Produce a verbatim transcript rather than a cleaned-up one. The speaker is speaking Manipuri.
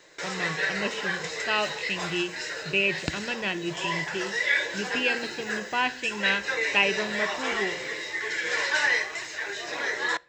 ꯑꯃ ꯑꯃꯁꯨꯡ ꯁ꯭ꯀꯥꯎꯠꯁꯤꯡꯒꯤ ꯕꯦꯆ ꯑꯃꯅ ꯂꯨꯆꯤꯡꯈꯤ꯫ ꯅꯨꯄꯤ ꯑꯃꯁꯨꯡ ꯅꯨꯄꯥꯁꯤꯡꯅ ꯇꯥꯏꯕꯪ ꯃꯄꯨꯕꯨ